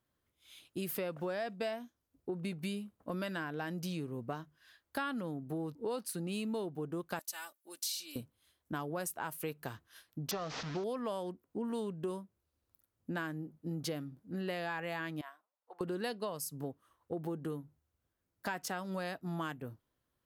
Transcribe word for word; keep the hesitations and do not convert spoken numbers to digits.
Ife bụ ebe obibi omenala ndị Yoruba. Kano bụ otu n'ime obodo kacha ochie na West Africa. Jos bụ ụlọ ụlọ udo na njem nlegharị anya. Obodo Lagos bụ obodo kacha nwee mmadụ.